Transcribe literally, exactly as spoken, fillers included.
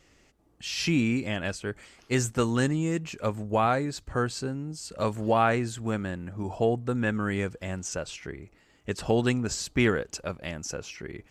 She, Aunt Esther, is the lineage of wise persons, of wise women who hold the memory of ancestry. It's holding the spirit of ancestry.